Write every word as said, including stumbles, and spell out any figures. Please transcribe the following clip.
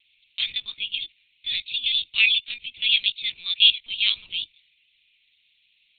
அந்த வகையில் காட்சிகள் பள்ளி கல்வித்துறை அமைச்சர் மகேஷ் பொய்யாமொழி